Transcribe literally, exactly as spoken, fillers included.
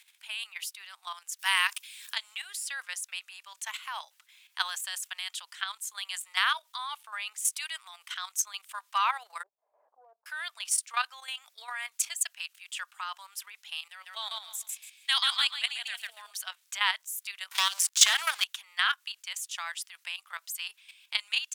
paying your student loans back, a new service may be able to help. L S S Financial Counseling is now offering student loan counseling for borrowers who are currently struggling or anticipate future problems repaying their loans. Now, unlike many other forms of debt, student loans generally cannot be discharged through bankruptcy and may